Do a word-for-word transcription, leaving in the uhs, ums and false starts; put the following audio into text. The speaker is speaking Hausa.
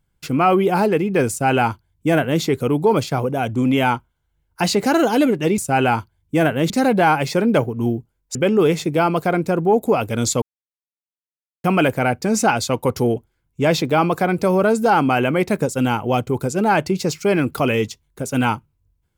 Shimawi Ahalari da Risala yana ɗan shekaru goma sha hudu a duniya. A shekarar alif da ɗari Sala yana ɗan tara da ashirin da hudu, Bello ya shiga makarantar boko a garin Sokoto. Kammala karatunsa a Sokoto, ya shiga makarantar horas da malamai ta Katsina wato Katsina Teachers Training College, Katsina.